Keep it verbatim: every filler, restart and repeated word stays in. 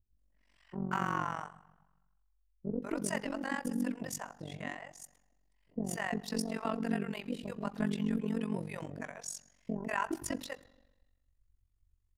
A v roce devatenáct set sedmdesát šest se přestěhoval teda do nejvyššího patra činžovního domu v Yonkers. Krátce před